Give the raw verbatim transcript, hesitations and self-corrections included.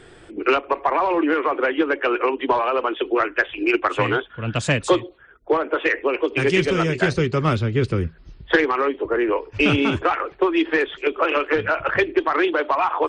La, parlava l'Oliveros l'altre dia que l'última vegada van ser quaranta-cinc mil persones. Sí, quaranta-set, sí. cuarenta-siete. Bueno, aquí estoy, aquí estoy, Tomás, aquí estoy. Sí, Manolito, querido. Y claro, tú dices, gente para arriba y para abajo,